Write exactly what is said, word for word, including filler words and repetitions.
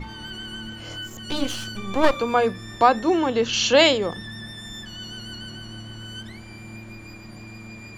Спишь, боту мою подумали шею.